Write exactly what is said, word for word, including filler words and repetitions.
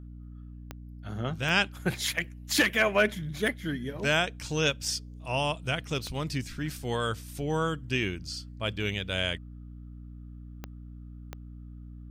Uh-huh. That check check out my trajectory, yo. That clips all that clips one, two, three, four, four dudes by doing it diagonal.